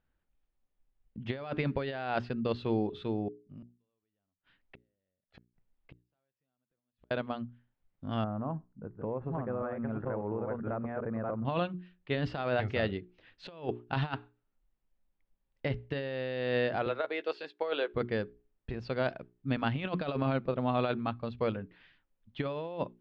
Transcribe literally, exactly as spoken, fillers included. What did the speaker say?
Lleva tiempo ya haciendo su, su Spider-Man. Ah, no, desde todo eso no, se quedó no, en el revolú de contrato que tenía Tom Holland. ¿Quién sabe de aquí a allí? So, ajá. Este, hablar rapidito sin spoiler, porque pienso que, me imagino que a lo mejor podremos hablar más con spoiler. Yo